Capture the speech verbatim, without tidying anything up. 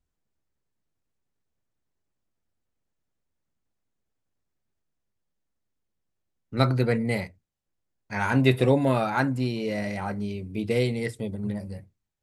نقد بناء. انا عندي تروما، عندي آه، يعني بيضايقني اسم بناء ده.